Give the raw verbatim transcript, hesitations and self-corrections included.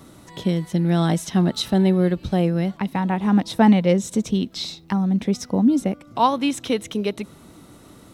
kids and realized how much fun they were to play with. I found out how much fun it is to teach elementary school music. All these kids can get to